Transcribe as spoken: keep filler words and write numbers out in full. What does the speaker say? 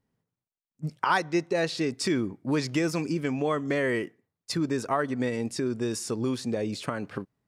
I did that shit too, which gives him even more merit to this argument and to this solution that he's trying to